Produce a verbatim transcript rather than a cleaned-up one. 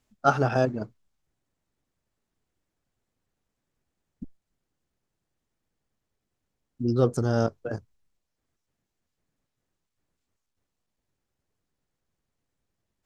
احلى حاجه. بالظبط انا فاهم.